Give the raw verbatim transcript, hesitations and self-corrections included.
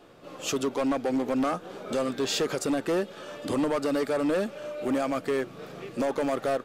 সুযোগ কন্যা বঙ্গকন্যা জননেত্রী শেখ হাসিনাকে ধন্যবাদ জানাই, কারণে উনি আমাকে নৌকা মার্কার